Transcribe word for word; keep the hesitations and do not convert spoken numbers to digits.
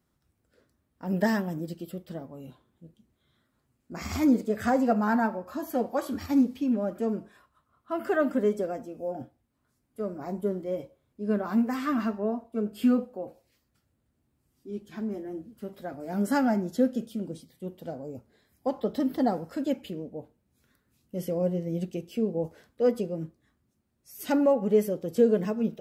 앙당한 이렇게 좋더라고요. 많이 이렇게 가지가 많아고 커서 꽃이 많이 피면 좀 헝클헝클해져 가지고 좀 안 좋은데 이거는 앙당하고 좀 귀엽고 이렇게 하면은 좋더라고요. 양상안이 적게 키운 것이 더 좋더라고요. 꽃도 튼튼하고 크게 피우고. 그래서 올해도 이렇게 키우고 또 지금 삽목을 해서 또 적은 화분이